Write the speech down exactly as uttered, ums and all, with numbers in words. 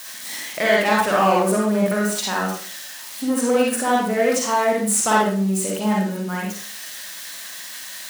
Eric, after all, was only an earth child, and his legs got very tired in spite of the music and the moonlight.